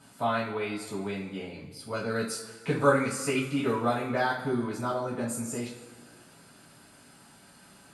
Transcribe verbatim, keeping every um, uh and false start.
find ways to win games. Whether it's converting a safety to a running back who has not only been sensational,